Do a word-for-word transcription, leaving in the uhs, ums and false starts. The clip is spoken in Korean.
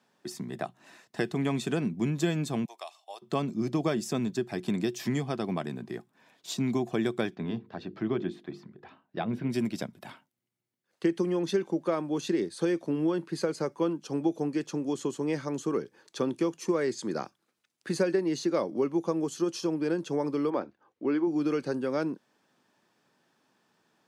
있습니다. 대통령실은 문재인 정부가 어떤 의도가 있었는지 밝히는 게 중요하다고 말했는데요. 신구 권력 갈등이 다시 불거질 수도 있습니다. 양승진 기자입니다. 대통령실 국가안보실이 서해 공무원 피살 사건 정보공개 청구 소송의 항소를 전격 취하했습니다. 피살된 이 씨가 월북한 것으로 추정되는 정황들로만 월북 의도를 단정한